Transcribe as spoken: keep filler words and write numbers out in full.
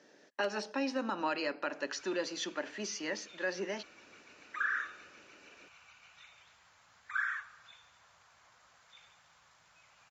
Els espais de memòria per textures i superfícies resideixen